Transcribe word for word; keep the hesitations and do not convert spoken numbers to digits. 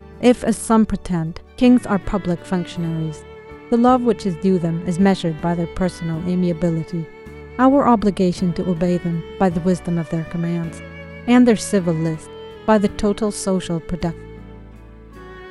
If, as some pretend, kings are public functionaries, the love which is due them is measured by their personal amiability, our obligation to obey them by the wisdom of their commands, and their civil list by the total social production.